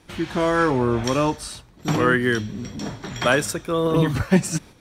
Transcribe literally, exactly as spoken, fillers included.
Your car or what else? Or your bicycle? Your bicycle.